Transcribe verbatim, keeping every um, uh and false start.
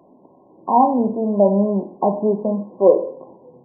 I am meeting many occasions first.